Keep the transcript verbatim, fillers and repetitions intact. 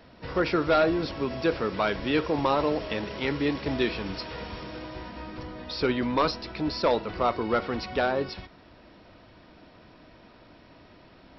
Pressure values will differ by vehicle model and ambient conditions, so you must consult the proper reference guides